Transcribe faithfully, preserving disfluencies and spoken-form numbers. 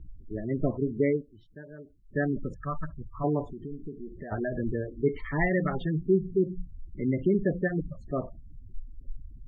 يعني انت المفروض جاي تشتغل تعمل تاسكاتك وتخلص وتنتج وبتاع، لا ده انت بتحارب عشان تثبت انك انت بتعمل تاسكات.